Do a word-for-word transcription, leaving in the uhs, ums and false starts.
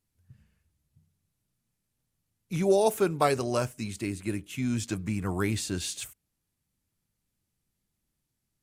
You often, by the left these days, get accused of being a racist